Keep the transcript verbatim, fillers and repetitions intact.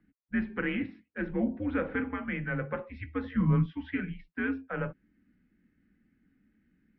Després es va oposar fermament a la participació dels socialistes a la